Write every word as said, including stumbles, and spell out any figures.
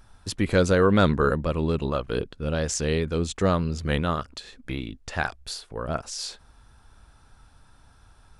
It's because I remember but a little of it that I say those drums may not be taps for us.